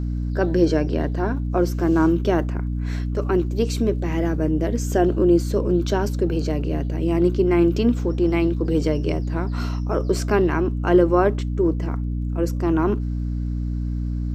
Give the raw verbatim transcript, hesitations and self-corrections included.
कब भेजा गया था और उसका नाम क्या था? तो अंतरिक्ष में पहला बंदर सन उन्नीस सौ उनचास को भेजा गया था, यानी कि उन्नीस सौ उनचास को भेजा गया था और उसका नाम अल्बर्ट टू था और उसका नाम